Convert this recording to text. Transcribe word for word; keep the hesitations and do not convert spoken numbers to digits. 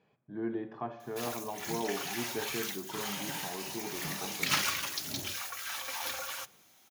Le les Thrashers l'envoient au Blue Jackets de Columbus en retour de son championnat.